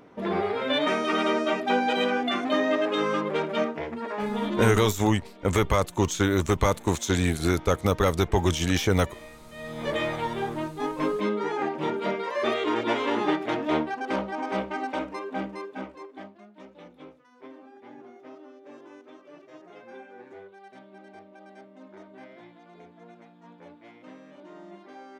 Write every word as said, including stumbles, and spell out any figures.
Rozwój wypadku, czy wypadków, czyli tak naprawdę pogodzili się na...